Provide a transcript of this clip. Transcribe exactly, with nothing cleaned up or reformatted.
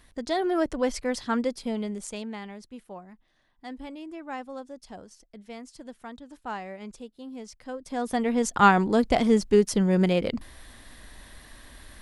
The gentleman with the whiskers hummed a tune in the same manner as before, and pending the arrival of the toast, advanced to the front of the fire, and taking his coat-tails under his arm, looked at his boots and ruminated.